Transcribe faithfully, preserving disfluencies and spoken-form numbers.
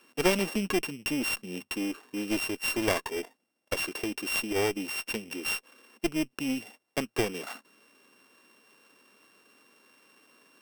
But I don't think it induced me to revisit Sulaco. I should hate to see all these changes. It would be Antonia.